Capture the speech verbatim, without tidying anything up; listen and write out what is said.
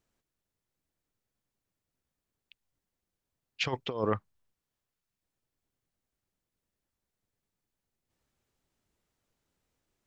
Çok doğru.